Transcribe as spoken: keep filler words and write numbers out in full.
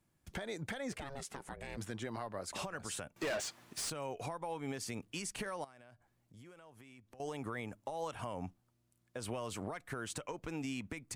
Penny, Penny's going to miss tougher games than Jim Harbaugh's. one hundred percent. Yes. So Harbaugh will be missing East Carolina, U N L V, Bowling Green, all at home, as well as Rutgers to open the Big Ten.